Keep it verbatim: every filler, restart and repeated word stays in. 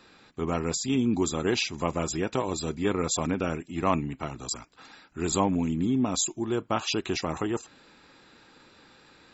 به بررسی این گزارش و وضعیت آزادی رسانه در ایران می‌پردازند. رضا معینی مسئول بخش کشورهای